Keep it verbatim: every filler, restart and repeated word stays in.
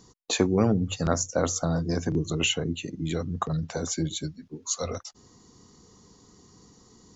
چگونه ممکن است در سندیت گزارشهایی که ایجاد میکنید تاثیر جدی بگذارد؟